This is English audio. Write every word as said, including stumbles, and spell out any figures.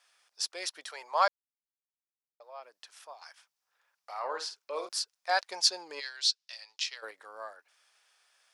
The space between my allotted to five. Bowers, Oates, Atkinson, Mears, and Cherry Garrard.